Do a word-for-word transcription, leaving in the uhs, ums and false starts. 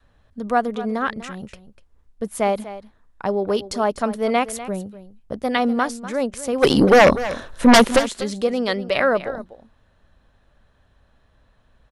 The brother did not drink, but said, I will wait till I come to the next spring, but then I must drink, say what you will, for my thirst is getting unbearable.